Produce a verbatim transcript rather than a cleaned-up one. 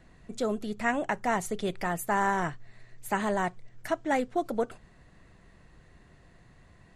โจมตีทั้งอากาศเขตกาซาสหรัฐขับไล่พวกกบฏ